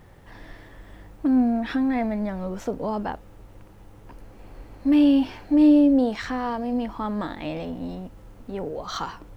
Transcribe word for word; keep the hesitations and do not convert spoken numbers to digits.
มันข้างในมันยังรู้สึกว่าแบบไม่ไม่มีค่าไม่มีความหมายอะไรอย่างนี้อยู่อะค่ะ